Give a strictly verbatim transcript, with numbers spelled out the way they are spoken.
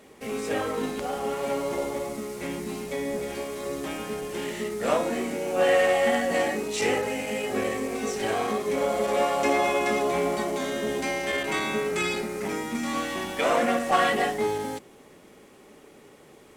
Going where them chilly winds don't blow. Gonna find a